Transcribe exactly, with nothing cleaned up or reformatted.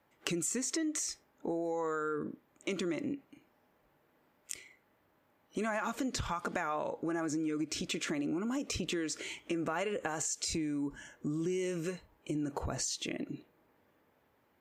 consistent or intermittent? You know, I often talk about when I was in yoga teacher training, one of my teachers invited us to live in the question.